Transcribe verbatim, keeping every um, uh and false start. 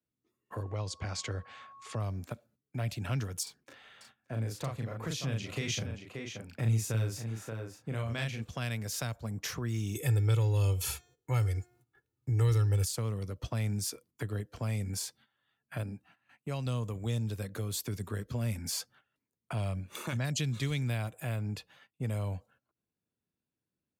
or Wells pastor from the nineteen hundreds. And is talking about Christian education. education. And he says, and he says, you know, imagine planting a sapling tree in the middle of, well, I mean, northern Minnesota or the plains, the Great Plains. And you all know the wind that goes through the Great Plains. Um, imagine doing that and, you know,